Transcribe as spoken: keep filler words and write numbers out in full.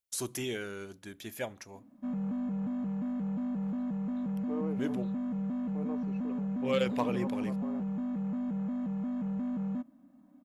sauter euh, de pied ferme, tu vois. Ouais, ouais, mais bon. Ouais, non, c'est chaud. Ouais, parlez, parlez.